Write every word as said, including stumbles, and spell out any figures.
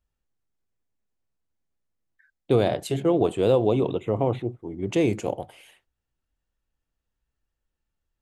对，其实我觉得我有的时候是属于这种。